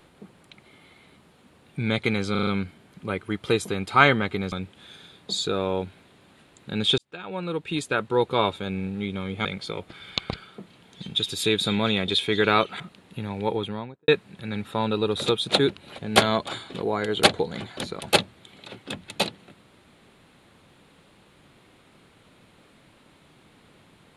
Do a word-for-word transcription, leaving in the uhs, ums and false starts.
mechanism, like replace the entire mechanism. So, and it's just that one little piece that broke off, and you know, you have things. So just to save some money, I just figured out, you know, what was wrong with it, and then found a little substitute, and now the wires are pulling. So